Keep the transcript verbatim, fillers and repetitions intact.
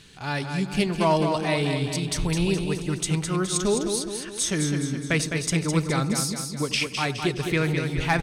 Uh, you can roll a d twenty with your Tinkerer's tools to basically tinker with guns, which I get the feeling that you have